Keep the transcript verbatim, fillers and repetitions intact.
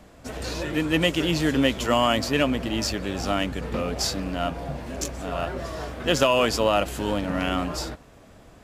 They, they make it easier to make drawings. They don't make it easier to design good boats. And uh, uh, there's always a lot of fooling around.